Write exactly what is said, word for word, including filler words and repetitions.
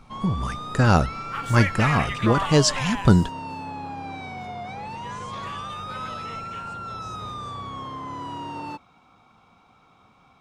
Oh my God, my God, what has happened?